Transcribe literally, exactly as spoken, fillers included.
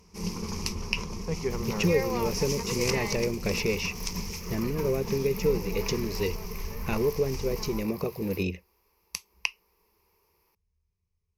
Ekyozi noobaasa n'okukinywera aha chai omu kasheeshe namunonga waatunga ekyozi ekinuzire ahabw'okuba nikiba kiinemu akakunuriira.